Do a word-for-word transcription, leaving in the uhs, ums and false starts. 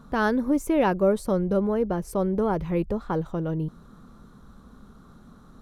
তান হৈছে ৰাগৰ ছন্দময় বা ছন্দ আধাৰিত সালসলনি।